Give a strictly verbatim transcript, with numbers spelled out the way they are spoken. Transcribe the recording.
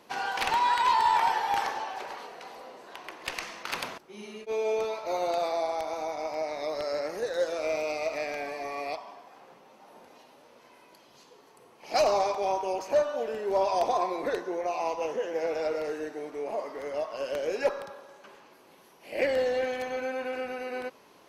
하와도 세구리와 항회구나 베레레레 이구도 하게 에요